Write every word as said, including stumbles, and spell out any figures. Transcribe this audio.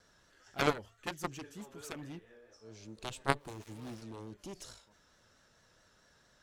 Alors, quels objectifs pour samedi ? Je ne cache pas que je vise le titre.